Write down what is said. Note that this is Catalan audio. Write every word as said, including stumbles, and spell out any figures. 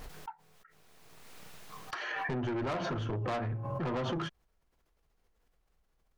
En jubilar-se el seu pare, el va succeir